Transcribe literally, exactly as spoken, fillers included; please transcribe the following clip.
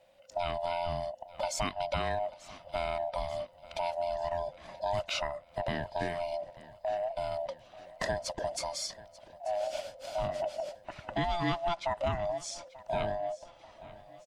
Uh, uh, they sat me down and uh, gave me a little lecture about lying and consequences. Um, even not much of parents. Um,